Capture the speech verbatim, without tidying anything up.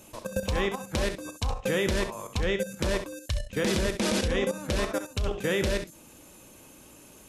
JPEG, JPEG, JPEG, JPEG, JPEG, JPEG.